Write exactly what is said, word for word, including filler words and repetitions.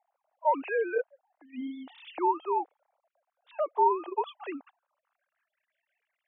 Angel Vicioso s'impose au sprint.